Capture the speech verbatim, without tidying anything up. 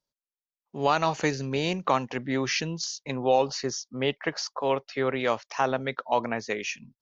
One of his main contributions involves his matrix core theory of thalamic organization.